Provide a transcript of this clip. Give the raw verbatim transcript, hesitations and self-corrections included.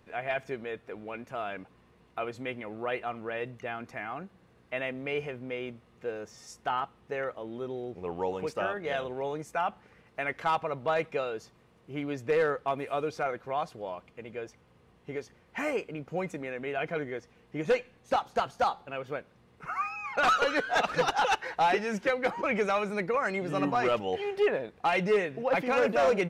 I have to admit that one time I was making a right on Red downtown, and I may have made the stop there a little the rolling quicker. Stop. Yeah, yeah, a little rolling stop. And a cop on a bike goes, he was there on the other side of the crosswalk, and he goes, he goes, hey, and he points at me, and I made eye contact. He goes, he goes, hey, stop, stop, stop, and I just went. I just kept going because I was in the car and he was you on a bike. Rebel. You didn't. I did. What I kind of felt like a